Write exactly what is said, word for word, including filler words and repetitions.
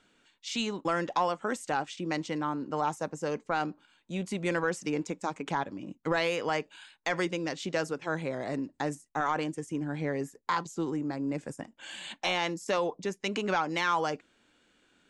She learned all of her stuff, she mentioned on the last episode, from YouTube University and TikTok Academy, right? Like everything that she does with her hair. And as our audience has seen, her hair is absolutely magnificent. And so just thinking about now, like